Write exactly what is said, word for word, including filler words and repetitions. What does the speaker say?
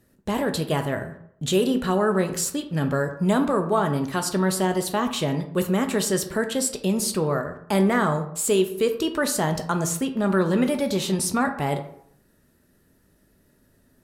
better together. J D Power ranks Sleep Number number one in customer satisfaction with mattresses purchased in-store. And now, save fifty percent on the Sleep Number limited edition smart bed